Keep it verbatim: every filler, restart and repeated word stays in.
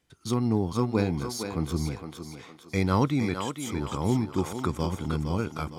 sonore Wellness konsumiert. Einaudi mit zu Raumduft gewordenen Wollab